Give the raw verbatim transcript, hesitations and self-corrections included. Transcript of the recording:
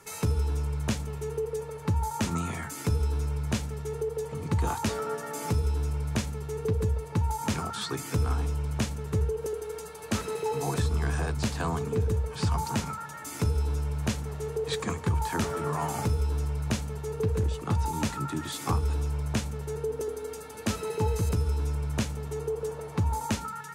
in the air, in your gut. You don't sleep at night. The voice in your head's telling you something is gonna go terribly wrong. There's nothing you can do to stop it.